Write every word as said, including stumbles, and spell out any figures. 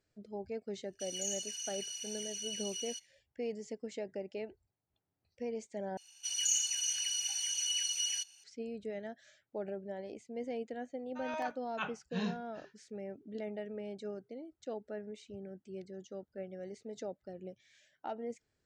धो के खुशक करने। मैं तो सफाई पसंद है, मैं तो धो के फिर इसे खुशक करके फिर इस तरह से जो है ना पाउडर बना लें। इसमें सही तरह से नहीं बनता तो आप इसको ना उसमें ब्लेंडर में जो होती है ना चॉपर मशीन होती है जो चॉप करने वाली, इसमें चॉप कर लें। आपने